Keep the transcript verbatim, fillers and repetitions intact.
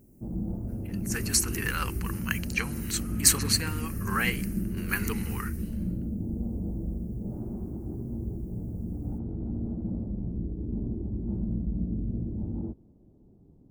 El sello está liderado por Mike Jones y su asociado Ray Mendo Moore.